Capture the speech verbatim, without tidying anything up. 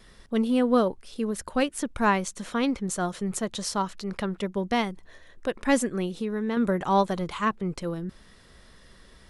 When he awoke, he was quite surprised to find himself in such a soft and comfortable bed, but presently he remembered all that had happened to him.